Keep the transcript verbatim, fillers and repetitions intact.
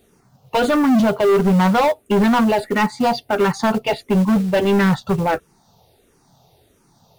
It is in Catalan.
Posa'm un joc a l'ordinador i dona'm les gràcies per la sort que has tingut venint a estordar-me.